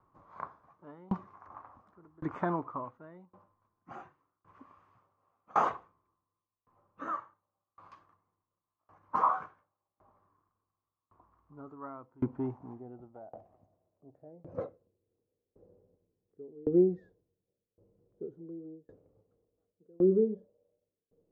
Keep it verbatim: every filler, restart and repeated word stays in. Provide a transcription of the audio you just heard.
Eh? Got a bit of kennel cough, eh? Another hour poopy and go to the vet. Okay? Do you want wee-wees? Got some wee-wees? Okay, wee-wees?